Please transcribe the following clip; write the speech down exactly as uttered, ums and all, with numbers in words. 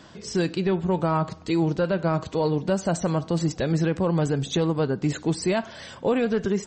კიდევ უფრო გააქტიურდა და გააქტუალურდა სასამართლო სისტემის რეფორმაზე მსჯელობა და დისკუსია. ორივე დღის